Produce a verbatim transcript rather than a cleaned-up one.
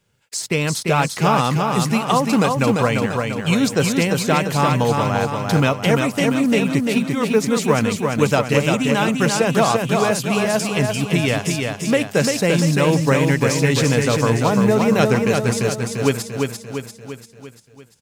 Stamps dot com is the ultimate no-brainer. Use the Stamps dot com mobile app to mail everything you need to keep your business running with up to eighty-nine percent off U S P S and U P S. Make the same no-brainer decision as over one million other businesses with